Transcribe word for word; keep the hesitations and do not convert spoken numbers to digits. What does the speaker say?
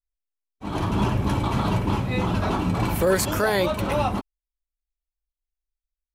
First crank.